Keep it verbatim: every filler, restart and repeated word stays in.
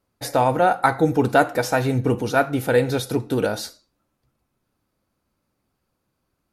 Aquesta obra ha comportat que s'hagin proposat diferents estructures.